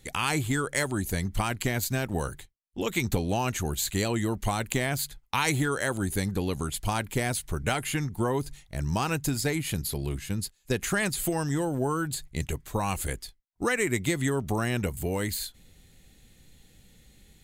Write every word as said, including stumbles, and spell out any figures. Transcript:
I Hear Everything Podcast Network. Looking to launch or scale your podcast? I Hear Everything delivers podcast production, growth, and monetization solutions that transform your words into profit. Ready to give your brand a voice?